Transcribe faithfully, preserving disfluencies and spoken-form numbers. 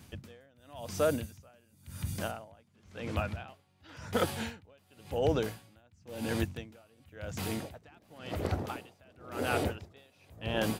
get there, and then all of a sudden it decided, nah, I don't like this thing in my mouth. Went to the boulder, and that's when everything got interesting. At that point, I just had to run after the fish, and